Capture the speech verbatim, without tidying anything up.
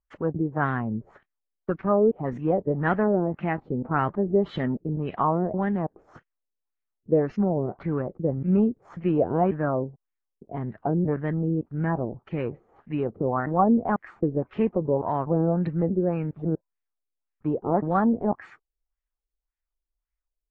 with designs. Suppose has yet another eye-catching proposition in the R one X. There's more to it than meets the eye though, and under the neat metal case, the R one X is a capable all-round mid-ranger. The R one X